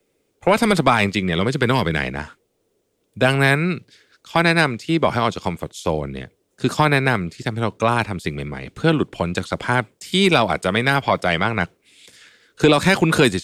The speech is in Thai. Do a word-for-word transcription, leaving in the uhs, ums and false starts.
เพราะว่าถ้ามันสบายจริงๆเนี่ยเราไม่จำเป็นต้องออกไปไหนนะดังนั้นข้อแนะนำที่บอกให้ออกจากคอมฟอร์ตโซนเนี่ยคือข้อแนะนำที่ทำให้เรากล้าทำสิ่งใหม่ๆเพื่อหลุดพ้นจากสภาพที่เราอาจจะไม่น่าพอใจมากนักคือเราแค่คุ้นเคยเฉ